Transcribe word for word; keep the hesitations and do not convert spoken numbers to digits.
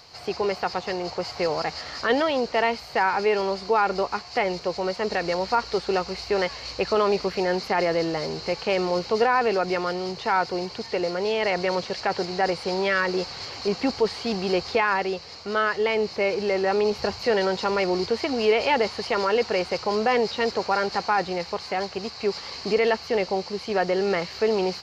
come sta facendo in queste ore. A noi interessa avere uno sguardo attento, come sempre abbiamo fatto, sulla questione economico-finanziaria dell'ente, che è molto grave, lo abbiamo annunciato in tutte le maniere, abbiamo cercato di dare segnali il più possibile chiari, ma l'ente, l'amministrazione non ci ha mai voluto seguire, e adesso siamo alle prese con ben centoquaranta pagine, forse anche di più, di relazione conclusiva del M E F, il Ministero